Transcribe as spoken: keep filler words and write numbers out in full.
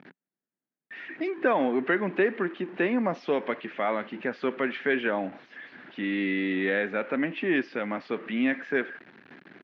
Então, eu perguntei porque tem uma sopa que falam aqui que é sopa de feijão, que é exatamente isso, é uma sopinha que você